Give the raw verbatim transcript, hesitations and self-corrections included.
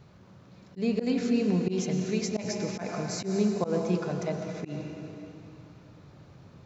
Legally free movies and free snacks to fight consuming quality content for free.